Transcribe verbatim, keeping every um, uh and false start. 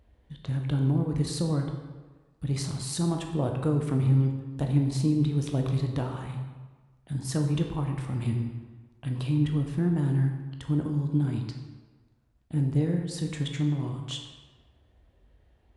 to have done more with his sword, but he saw so much blood go from him that him seemed he was likely to die, and so he departed from him, and came to a fair manor to an old knight, and there Sir Tristram lodged.